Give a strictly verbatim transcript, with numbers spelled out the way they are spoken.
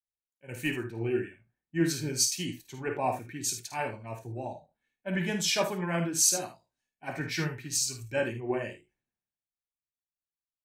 in a fevered delirium, uses his teeth to rip off a piece of tiling off the wall, and begins shuffling around his cell after chewing pieces of bedding away.